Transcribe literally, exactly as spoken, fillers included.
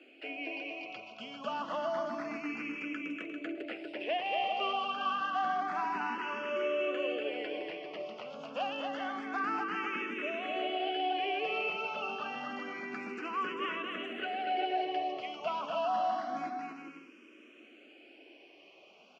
You are holy.